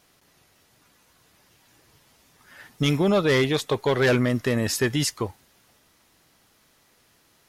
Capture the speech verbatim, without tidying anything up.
Ninguno de ellos tocó realmente en este disco.